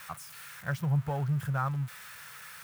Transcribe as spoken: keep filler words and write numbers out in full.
Er is nog een poging gedaan om